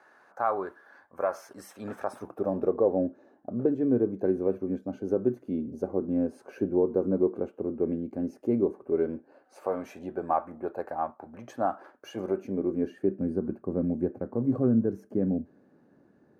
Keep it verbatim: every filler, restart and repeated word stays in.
Tały wraz z infrastrukturą drogową. Będziemy rewitalizować również nasze zabytki. Zachodnie skrzydło dawnego klasztoru dominikańskiego, w którym swoją siedzibę ma biblioteka publiczna. Przywrócimy również świetność zabytkowemu wiatrakowi holenderskiemu.